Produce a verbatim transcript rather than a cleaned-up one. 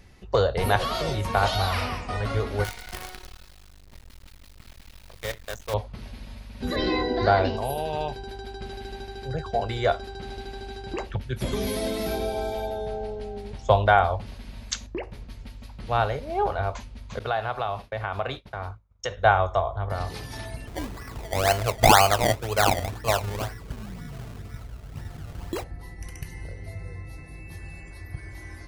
เปิดเองนะต้องรีสตาร์ทมาไม่เยอะอ้วนโอเค let's go ได้อ๋อได้ของดีอ่ะจุบจุบจุบสองดาวว่าแล้วนะครับไม่เป็นไรนะครับเราไปหามาริตาเจ็ดดาวต่อนะครับเราโอ้ยอันหกดาวนะผมดูดาวลองดูนะ